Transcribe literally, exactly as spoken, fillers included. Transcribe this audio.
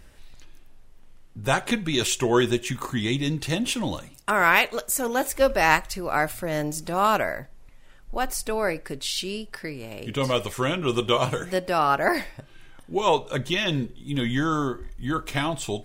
That could be a story that you create intentionally. All right, so let's go back to our friend's daughter. What story could she create? You're talking about the friend or the daughter? The daughter. Well, again, you know, your your counsel